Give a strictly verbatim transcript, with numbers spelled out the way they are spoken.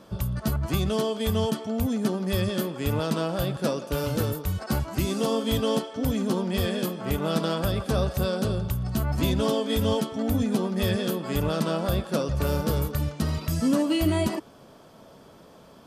Vino, vino, puiul meu, vin la naică al tău. Vino, vino, puiul meu, vin la naică al tău. Vino, vino, puiul meu, vin la naică al tău. Nu vine